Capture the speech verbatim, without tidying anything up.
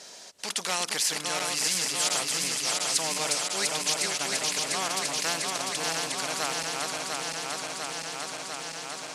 Portugal quer ser o melhor vizinho dos Estados Unidos. São agora oito estilos da América do Norte, tanto como todo o Canadá.